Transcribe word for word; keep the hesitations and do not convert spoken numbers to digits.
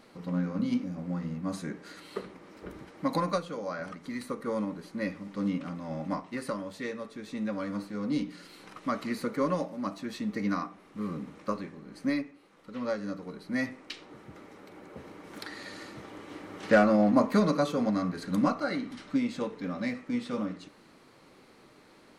ことのように思います。まあ、この箇所はやはりキリスト教のですね、本当にあの、まあ、イエス様の教えの中心でもありますように、まあ、キリスト教の、まあ、中心的な部分だということですね。とても大事なところですね。であのまあ、今日の箇所もなんですけど、マタイ福音書っていうのはね、福音書の一